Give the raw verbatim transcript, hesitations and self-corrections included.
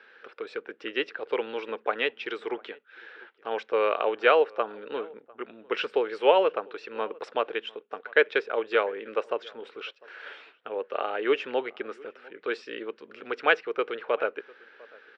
То есть это те дети, которым нужно понять через руки. Потому что аудиалов там, ну, большинство визуалы там, то есть им надо посмотреть что-то там, какая-то часть аудиала, им достаточно услышать. Вот, а и очень много кинестетов. И, то есть и вот для математики вот этого не хватает.